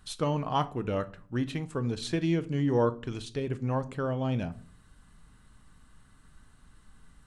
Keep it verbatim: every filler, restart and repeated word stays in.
stone aqueduct reaching from the city of New York to the state of North Carolina.